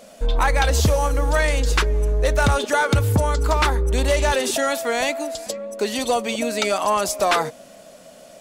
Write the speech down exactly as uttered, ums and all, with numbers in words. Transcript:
I gotta show them the range. They thought I was driving a foreign car. Do they got insurance for ankles? Cause you gon' be using your OnStar.